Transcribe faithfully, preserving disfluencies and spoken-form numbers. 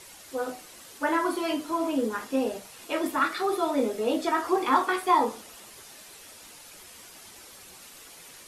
Well, when I was doing Pauline that day, it was like I was all in a rage and I couldn't help myself.